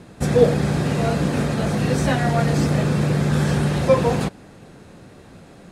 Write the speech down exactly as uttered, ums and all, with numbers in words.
Cool. Well, the center one is